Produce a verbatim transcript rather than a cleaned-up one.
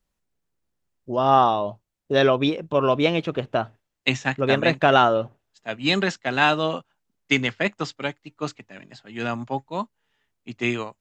Wow. De lo bien, por lo bien hecho que está. Lo bien Exactamente. rescalado. Está bien rescalado, tiene efectos prácticos que también eso ayuda un poco. Y te digo,